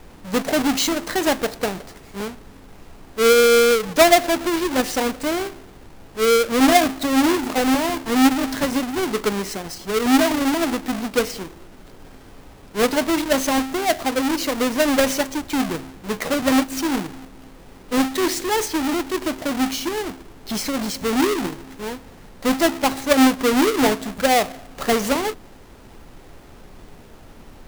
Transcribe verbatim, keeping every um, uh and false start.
de production très importante. Hein. Et dans la pathologie de la santé, et on a obtenu vraiment un niveau très élevé de connaissances. Il y a énormément de publications. L'anthropologie de la santé a travaillé sur des zones d'incertitude, les creux de la médecine. Et tout cela, si vous voulez, toutes les productions qui sont disponibles, hein, peut-être parfois méconnues, mais en tout cas présentes,